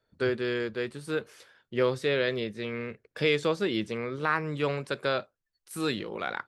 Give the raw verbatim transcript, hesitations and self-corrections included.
对对对对，就是有些人已经可以说是已经滥用这个自由了啦。